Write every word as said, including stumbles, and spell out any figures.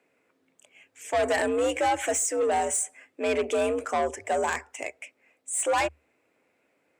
For the Amiga, Fazulas made a game called Galactic. Slight